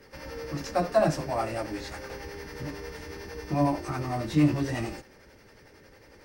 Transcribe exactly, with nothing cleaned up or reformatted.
ぶつかったらそこは破いちゃう。もうあの腎不全